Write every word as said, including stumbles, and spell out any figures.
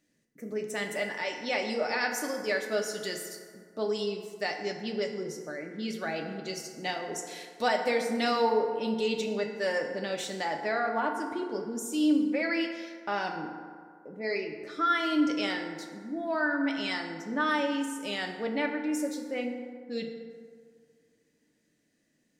Complete sense. And I, yeah, you absolutely are supposed to just believe that you'll be with Lucifer, and he's right, and he just knows. But there's no engaging with the, the notion that there are lots of people who seem very, um, very kind and warm and nice and would never do such a thing, who